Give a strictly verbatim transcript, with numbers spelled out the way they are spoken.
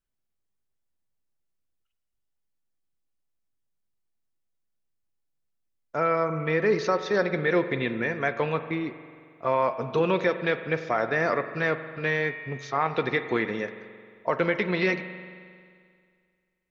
अ, मेरे हिसाब से यानी कि मेरे ओपिनियन में मैं कहूँगा कि अ, दोनों के अपने अपने फायदे हैं और अपने अपने नुकसान तो देखिए कोई नहीं है। ऑटोमेटिक में ये है कि